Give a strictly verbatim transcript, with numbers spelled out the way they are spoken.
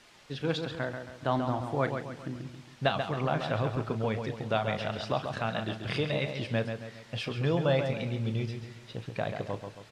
Het is rustiger dan, dan voor die oefening. Nou, voor de luisteraar hopelijk een mooie tip om daarmee eens aan de slag te gaan. En dus beginnen eventjes met een soort nulmeting in die minuut. Dus even kijken wat...